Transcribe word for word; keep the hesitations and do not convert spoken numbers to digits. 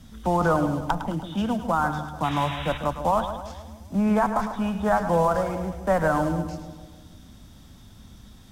foram, assentiram com a, com a nossa proposta e a partir de agora eles terão